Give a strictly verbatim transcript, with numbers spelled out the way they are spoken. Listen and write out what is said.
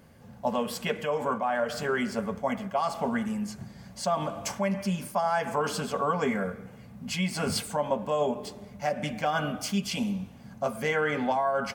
Although skipped over by our series of appointed gospel readings, some twenty-five verses earlier, Jesus from a boat had begun teaching a very large